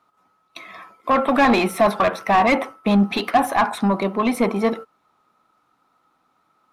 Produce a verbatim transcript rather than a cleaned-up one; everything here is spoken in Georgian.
პორტუგალიის საზღვრებს გარეთ, ბენფიკას აქვს მოგებული ზედიზედ